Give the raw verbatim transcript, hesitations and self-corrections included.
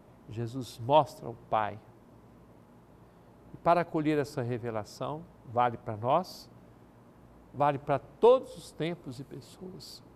Jesus mostra o Pai. E para acolher essa revelação, vale para nós, vale para todos os tempos e pessoas.